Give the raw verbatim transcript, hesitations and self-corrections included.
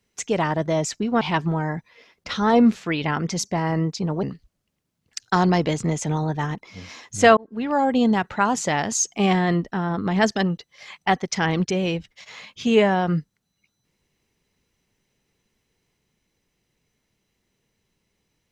let's get out of this. We want to have more time freedom to spend, you know, when, on my business and all of that. Mm-hmm. So we were already in that process. And um, my husband at the time, Dave, he, um,